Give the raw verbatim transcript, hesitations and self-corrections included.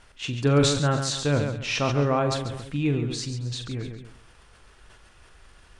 She durst not stir, and shut her eyes for fear of seeing the spirit.